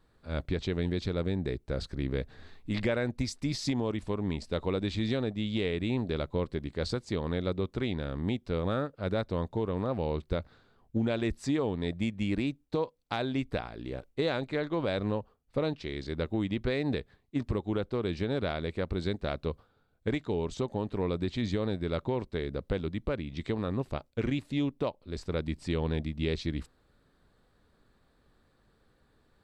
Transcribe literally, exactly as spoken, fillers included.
Ah, piaceva invece la vendetta, scrive il garantistissimo riformista. Con la decisione di ieri della Corte di Cassazione, la dottrina Mitterrand ha dato ancora una volta una lezione di diritto all'Italia e anche al governo francese, da cui dipende il procuratore generale che ha presentato ricorso contro la decisione della Corte d'Appello di Parigi, che un anno fa rifiutò l'estradizione di dieci rifugiati.